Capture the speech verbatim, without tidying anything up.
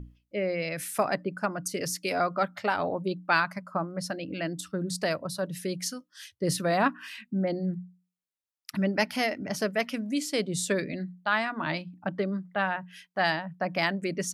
øh, for at det kommer til at ske. Jeg er jo godt klar over, at vi ikke bare kan komme med sådan en eller anden tryllestav, og så er det fikset, desværre. Men, men hvad, kan, altså, hvad kan vi sætte i søen, dig og mig, og dem, der, der, der gerne vil det